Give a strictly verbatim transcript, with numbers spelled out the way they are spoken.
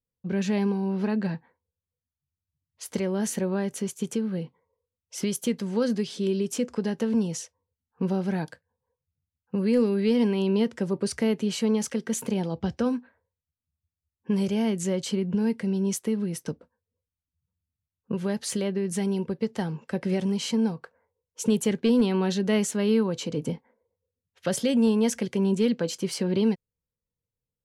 воображаемого врага. Стрела срывается с тетивы, свистит в воздухе и летит куда-то вниз, во враг. Уилл уверенно и метко выпускает еще несколько стрел, а потом ныряет за очередной каменистый выступ. Веб следует за ним по пятам, как верный щенок, с нетерпением ожидая своей очереди. В последние несколько недель почти все время